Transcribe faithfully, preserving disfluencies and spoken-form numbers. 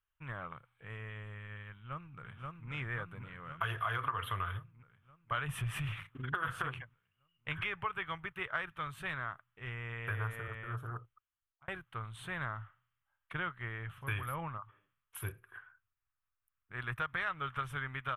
Eh, Londres, Londres. Ni idea tenía, igual. Hay, hay otra persona, ¿eh? Parece, sí. ¿En qué deporte compite Ayrton Senna? Eh, Senna, Senna, Senna, Senna. Ayrton Senna. Creo que Fórmula Sí, uno. sí. Eh, le está pegando el tercer invitado.